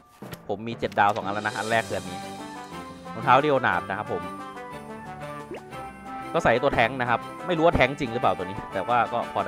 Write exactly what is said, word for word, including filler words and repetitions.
ผมมีเจ็ดดาวสองอันแล้วนะอันแรกคืออันนี้รองเท้าเรียวหนาดนะครับผมก็ใส่ตัวแท้งนะครับไม่รู้ว่าแท้งจริงหรือเปล่าตัวนี้แต่ว่าก็พอ